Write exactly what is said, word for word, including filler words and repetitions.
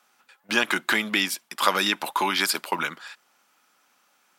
bien que Coinbase ait travaillé pour corriger ces problèmes.